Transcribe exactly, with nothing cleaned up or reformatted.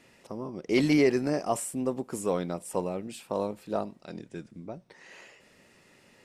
Tamam mı? Ellie yerine aslında bu kızı oynatsalarmış falan filan hani dedim ben.